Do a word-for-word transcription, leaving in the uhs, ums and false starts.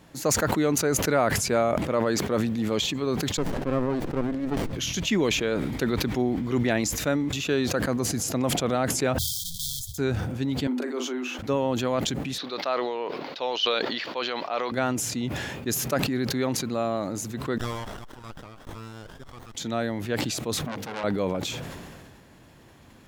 Zaskakująca jest reakcja Prawa i Sprawiedliwości, bo dotychczas Prawo i Sprawiedliwość szczyciło się tego typu grubiaństwem. Dzisiaj taka dosyć stanowcza reakcja. Wynikiem tego, że już do działaczy PiSu dotarło to, że ich poziom arogancji jest tak irytujący dla zwykłego Polaka, że zaczynają w jakiś sposób reagować.